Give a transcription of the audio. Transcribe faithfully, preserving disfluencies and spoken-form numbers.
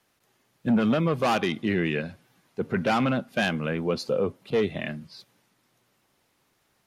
In the Limavady area, the predominant family was the O'Cahans.